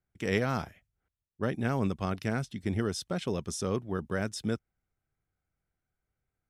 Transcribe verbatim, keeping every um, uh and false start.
A I. Right now in the podcast, you can hear a special episode where Brad Smith